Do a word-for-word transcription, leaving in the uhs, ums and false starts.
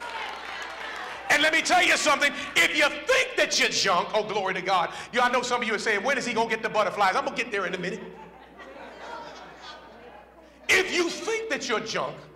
And let me tell you something, if you think that you're junk, oh, glory to God. You, I know some of you are saying, when is he going to get the butterflies? I'm going to get there in a minute. If you think that you're junk,